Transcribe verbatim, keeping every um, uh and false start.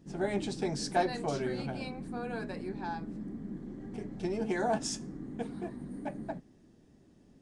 It's a very interesting it's Skype an photo. It's an intriguing photo that you have. C can you hear us?